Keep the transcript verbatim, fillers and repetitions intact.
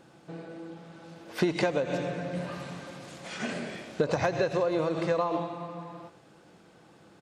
في كبد. نتحدث أيها الكرام